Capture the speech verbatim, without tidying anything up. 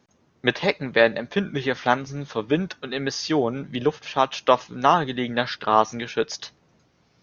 Mit Hecken werden empfindliche Pflanzen vor Wind und Emissionen wie Luftschadstoffen nahegelegener Straßen geschützt.